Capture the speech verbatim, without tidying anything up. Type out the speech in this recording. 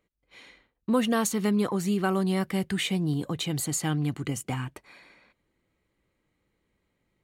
Možná se ve mně ozývalo nějaké tušení, o čem se Selmě bude zdát.